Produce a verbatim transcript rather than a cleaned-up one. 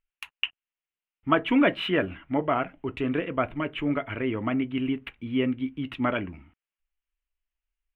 Machunga achiel mobar otenore e bath machunga ariyo manigi lith yien gi it maralum.